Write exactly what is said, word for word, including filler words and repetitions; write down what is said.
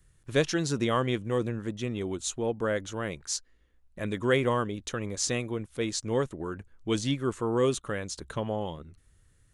Veterans of the Army of Northern Virginia would swell Bragg's ranks, and the great army, turning a sanguine face northward, was eager for Rosecrans to come on.